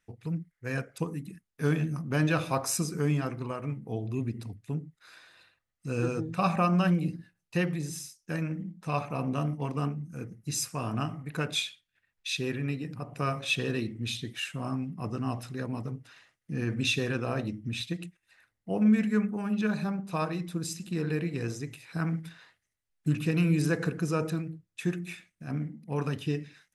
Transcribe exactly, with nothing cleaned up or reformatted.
toplum veya to- ön- bence haksız ön yargıların olduğu bir toplum. Hı Ee, hı. Tahran'dan Tebriz'den Tahran'dan oradan e, İsfahan'a birkaç şehrini hatta şehre gitmiştik. Şu an adını hatırlayamadım. Ee, bir şehre daha gitmiştik. on bir gün boyunca hem tarihi turistik yerleri gezdik hem ülkenin yüzde kırkı zaten Türk hem oradaki